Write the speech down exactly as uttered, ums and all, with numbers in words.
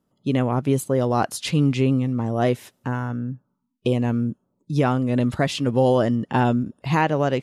you know, obviously a lot's changing in my life, um, and I'm young and impressionable and um, had a lot of